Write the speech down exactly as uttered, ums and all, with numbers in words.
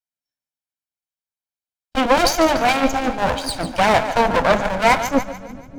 He mostly rains and horses who gallop forward over the waxes